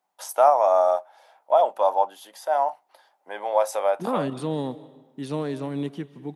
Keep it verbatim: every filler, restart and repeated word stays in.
Star, euh, ouais, on peut avoir du succès, hein. Mais bon, ouais, ça va être. Non, euh, ils ont ils ont ils ont une équipe beaucoup